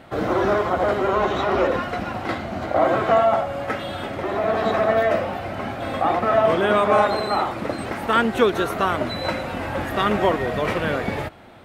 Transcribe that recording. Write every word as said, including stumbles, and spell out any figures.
দলের আবার স্থান চলছে, স্থান স্থান পর্ব দর্শনের আগে।